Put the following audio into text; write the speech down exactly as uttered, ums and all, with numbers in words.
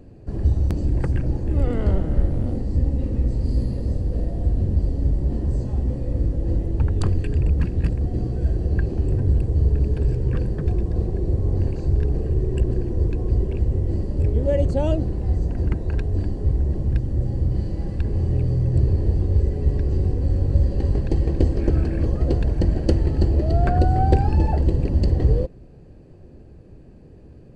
You ready, Tom?